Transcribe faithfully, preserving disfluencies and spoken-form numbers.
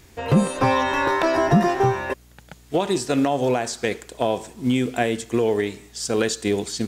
What is the novel aspect of New Age Glory Celestial Symphony?